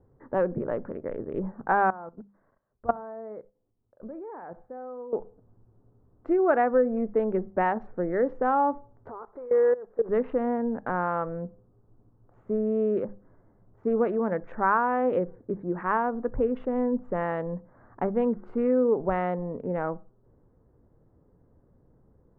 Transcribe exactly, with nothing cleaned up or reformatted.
That would be, like, pretty crazy. Um, but, but yeah, so do whatever you think is best for yourself. Talk to your physician. Um, see, see what you want to try if, if you have the patience. And I think, too, when, you know,